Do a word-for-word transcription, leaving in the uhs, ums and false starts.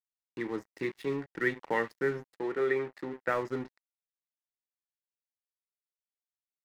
He was teaching three courses totaling two thousand